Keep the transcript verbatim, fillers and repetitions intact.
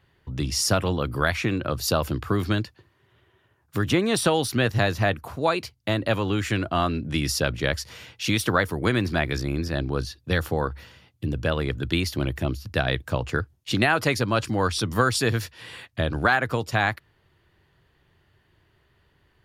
The Subtle Aggression of Self-Improvement. Virginia Sole-Smith has had quite an evolution on these subjects. She used to write for women's magazines and was therefore in the belly of the beast when it comes to diet culture. She now takes a much more subversive and radical tack.